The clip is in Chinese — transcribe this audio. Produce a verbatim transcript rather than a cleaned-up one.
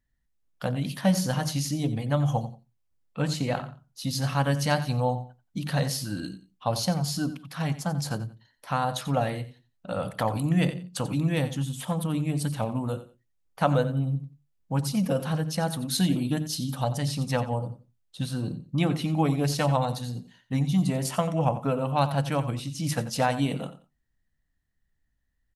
感觉一开始他其实也没那么红，而且啊，其实他的家庭哦，一开始好像是不太赞成他出来呃搞音乐、走音乐，就是创作音乐这条路的。他们，我记得他的家族是有一个集团在新加坡的，就是你有听过一个笑话吗？就是林俊杰唱不好歌的话，他就要回去继承家业了。